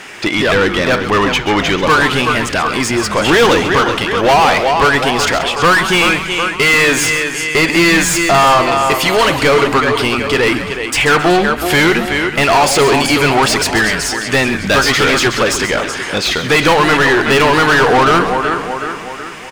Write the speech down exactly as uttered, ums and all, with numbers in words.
To eat yep. there again. Yep. Where would you? What would you love? Burger King, hands down. Easiest question. Really? Burger King. Why? Burger King is trash. Burger King is. It is. Um, if you want to go to Burger King, get a terrible food and also an even worse experience, then Burger King is your place to go. That's true. They don't remember your. They don't remember your order.